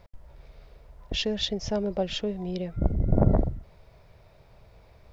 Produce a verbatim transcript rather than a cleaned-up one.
шершень самый большой в мире